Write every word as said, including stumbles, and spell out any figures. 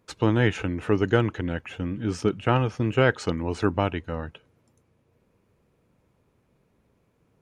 The explanation for the gun connection is that Jonathan Jackson was her bodyguard.